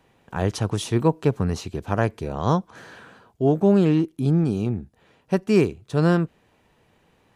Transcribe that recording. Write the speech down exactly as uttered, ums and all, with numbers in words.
알차고 즐겁게 보내시길 바랄게요. 오공일이 님, 햇띠, 저는